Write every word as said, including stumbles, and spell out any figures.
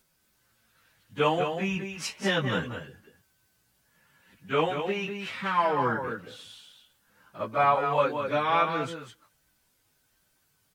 Don't be timid. Don't be cowardice about what God has